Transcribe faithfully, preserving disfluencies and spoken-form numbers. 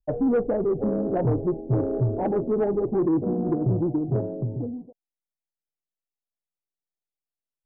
I feel like I don't feel I'm a sister. I'm a sister. I'm a sister.